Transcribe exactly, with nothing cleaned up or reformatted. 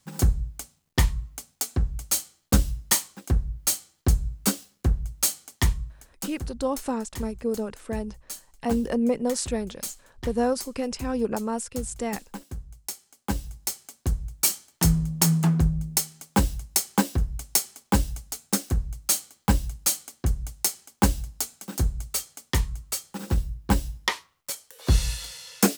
Keep the door fast, my good old friend, and admit no strangers, but those who can tell you that Musk is dead.